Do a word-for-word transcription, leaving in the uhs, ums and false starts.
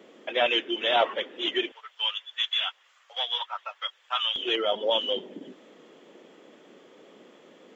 and then they do they affect the good for the stadium. What work as a person, no, so I'm one of